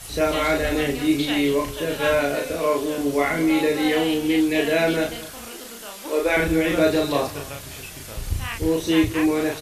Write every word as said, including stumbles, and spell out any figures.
سار على نهجه واقتفى أثره وعمل ليوم الندامة. وبعد عباد الله، أوصيكم ونفسي